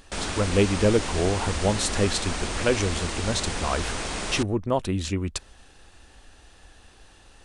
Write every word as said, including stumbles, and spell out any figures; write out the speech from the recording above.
When Lady Delacour had once tasted the pleasures of domestic life, she would not easily return.